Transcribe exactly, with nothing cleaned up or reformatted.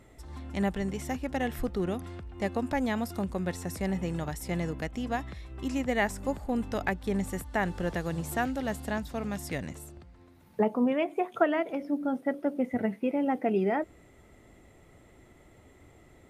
En Aprendizaje para el Futuro, te acompañamos con conversaciones de innovación educativa y liderazgo junto a quienes están protagonizando las transformaciones. La convivencia escolar es un concepto que se refiere a la calidad